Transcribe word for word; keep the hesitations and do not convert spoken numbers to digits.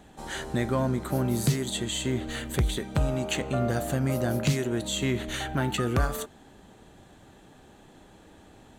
نگاه میکنی زیر چشی، فکر اینی که این دفعه میدم گیر به چی. من که رفت